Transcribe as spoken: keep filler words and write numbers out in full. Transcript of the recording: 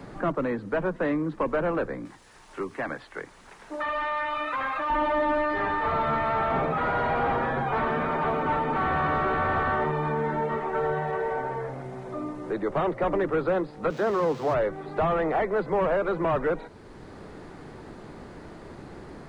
Company's better things for better living through chemistry. The DuPont Company presents The General's Wife, starring Agnes Moorehead as Margaret.